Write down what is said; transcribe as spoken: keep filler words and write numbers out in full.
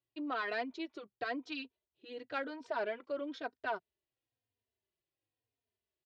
माडांची चुडटांची हीर काडून सारण करूंक शकता.